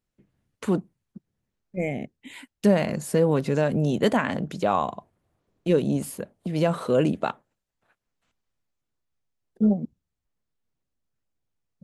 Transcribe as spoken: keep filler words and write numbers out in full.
不对对，所以我觉得你的答案比较有意思，也比较合理吧。嗯，